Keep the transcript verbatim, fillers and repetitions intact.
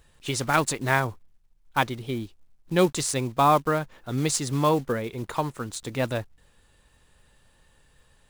She's about it now," added he, noticing Barbara and Missus Mowbray in conference together.